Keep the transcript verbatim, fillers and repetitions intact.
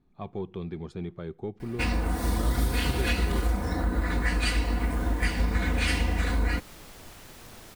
από τον Δημοσθένη Παϊκόπουλο.